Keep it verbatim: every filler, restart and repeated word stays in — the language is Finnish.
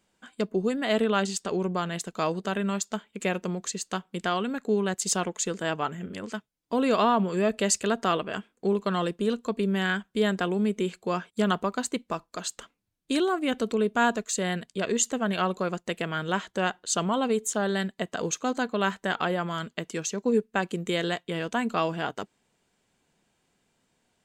ja puhuimme erilaisista urbaaneista kauhutarinoista ja kertomuksista, mitä olimme kuulleet sisaruksilta ja vanhemmilta. Oli jo aamuyö keskellä talvea. Ulkona oli pilkkopimeää, pientä lumitihkua ja napakasti pakkasta. Illanvietto tuli päätökseen ja ystäväni alkoivat tekemään lähtöä samalla vitsaillen, että uskaltaako lähteä ajamaan, että jos joku hyppääkin tielle ja jotain kauheata.